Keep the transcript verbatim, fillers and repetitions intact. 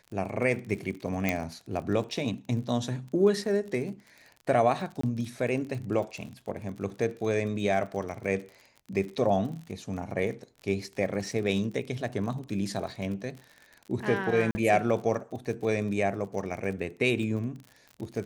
la red de criptomonedas, la blockchain, entonces U S D T trabaja con diferentes blockchains. Por ejemplo, usted puede enviar por la red de Tron, que es una red, que es T R C veinte, que es la que más utiliza la gente. Usted puede Ah, sí. enviarlo por, usted puede enviarlo por la red de Ethereum. Usted